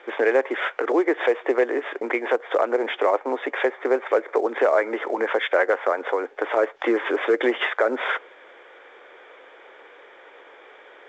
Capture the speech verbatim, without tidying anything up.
es ein relativ ruhiges Festival ist, im Gegensatz zu anderen Straßenmusikfestivals, weil es bei uns ja eigentlich ohne Verstärker sein soll. Das heißt, es ist wirklich ganz